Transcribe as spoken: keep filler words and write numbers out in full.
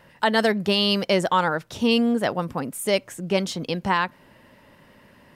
Another game is Honor of Kings at one point six, Genshin Impact.